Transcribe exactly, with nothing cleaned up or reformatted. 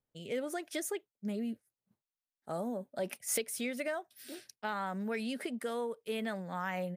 it was like just like maybe oh like six years ago, um, where you could go in a line